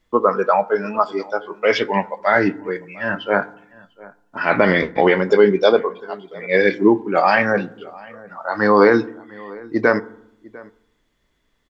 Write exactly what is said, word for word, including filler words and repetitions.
total, le estamos pidiendo una fiesta sorpresa con los papás y pues, mira, o sea, ajá, también, obviamente para invitarte, porque también es del grupo, la vaina, el, el mejor amigo de él, y también,